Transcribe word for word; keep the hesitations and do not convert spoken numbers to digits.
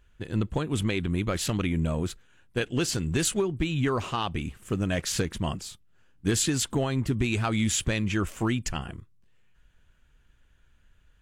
And the point was made to me by somebody who knows that, listen, this will be your hobby for the next six months. This is going to be how you spend your free time.